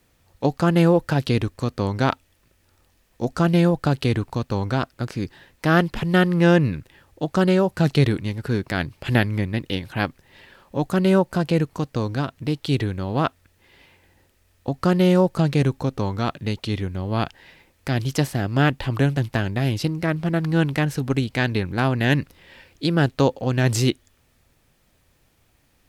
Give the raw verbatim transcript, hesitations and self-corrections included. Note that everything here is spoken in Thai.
โอคาเนโอคาเกรุโกโตะกะโอคาเนโอคาเกรุโกโตะกะก็คือการพนันเงินโอคาเนโอคาเกรุเนี่ยก็คือการพนันเงินนั่นเองครับโอคาเนโอคาเกรุโกโตะกะเดกิรุโนะวะโอคาเนโอคาเกรุโกโตะกะเดกิรุโนะวะการที่จะสามารถทำเรื่องต่างๆได้เช่นการพนันเงินการสูบบุหรี่การดื่มเหล้านั้นอิมาโตะโอนาจิ